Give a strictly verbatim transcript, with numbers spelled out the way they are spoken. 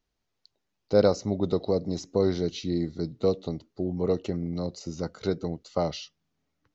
"Teraz mógł dokładnie spojrzeć jej w dotąd półmrokiem nocy zakrytą twarz."